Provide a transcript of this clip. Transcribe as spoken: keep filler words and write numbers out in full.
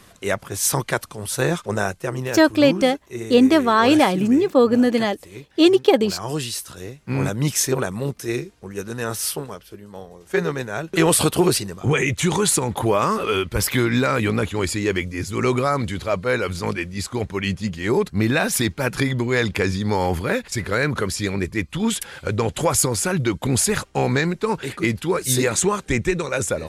Chocolate എന്റെ വായിൽ അലിഞ്ഞു പോകുന്നതിനാൽ എനിക്കത് Et on se retrouve au cinéma. Ouais, et tu ressens quoi euh, Parce que là, il y en a qui ont essayé avec des hologrammes, tu te rappelles, en faisant des discours politiques et autres. Mais là, c'est Patrick Bruel quasiment en vrai. C'est quand même comme si on était tous dans trois cents salles de concert en même temps. Écoute, et toi, hier soir, t'étais dans la salle.